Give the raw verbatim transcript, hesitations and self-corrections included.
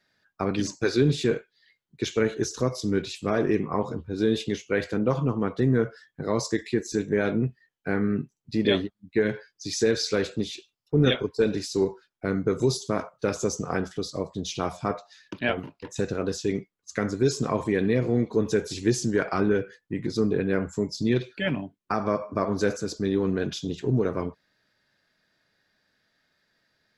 Aber dieses persönliche Gespräch ist trotzdem nötig, weil eben auch im persönlichen Gespräch dann doch nochmal Dinge herausgekitzelt werden, ähm, die derjenige ja. sich selbst vielleicht nicht hundertprozentig ja. so ähm, bewusst war, dass das einen Einfluss auf den Schlaf hat, ja. ähm, et cetera. Deswegen das ganze Wissen, auch wie Ernährung, grundsätzlich wissen wir alle, wie gesunde Ernährung funktioniert. Genau. Aber warum setzen es Millionen Menschen nicht um oder warum